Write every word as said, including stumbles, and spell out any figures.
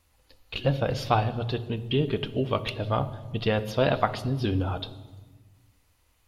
Clever ist verheiratet mit Birgit Overclever, mit der er zwei erwachsene Söhne hat.